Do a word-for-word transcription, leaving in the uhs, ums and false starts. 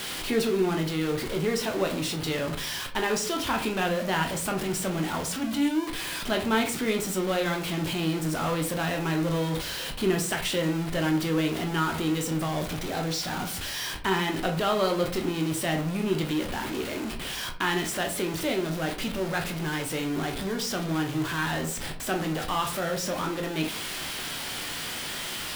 here's what we want to do, and here's how, what you should do. And I was still talking about it, that as something someone else would do. Like, my experience as a lawyer on campaigns is always that I have my little, you know, section that I'm doing and not being as involved with the other stuff. And Abdullah looked at me and he said, you need to be at that meeting. And it's that same thing of like people recognizing like you're someone who has something to offer, so I'm going to make